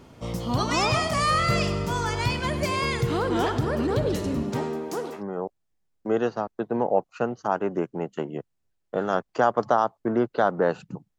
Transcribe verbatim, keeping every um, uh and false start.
ごめんなさい、もう笑いません。हाँ ना ना何言ってんの? मेरे हिसाब से तुम्हें ऑप्शन सारे देखने चाहिए, है ना? क्या पता आपके लिए क्या बेस्ट हो।